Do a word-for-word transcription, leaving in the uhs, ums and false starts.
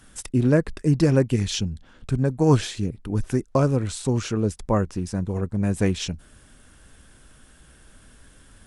elect a delegation to negotiate with the other socialist parties and organizations.